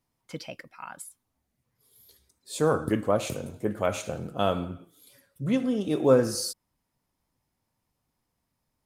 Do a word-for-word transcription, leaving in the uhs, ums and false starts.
to take a pause? Sure. Good question. Good question. Um, really, it was